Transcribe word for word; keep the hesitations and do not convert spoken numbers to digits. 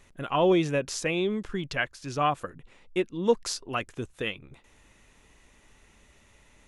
And always that same pretext is offered. It looks like the thing.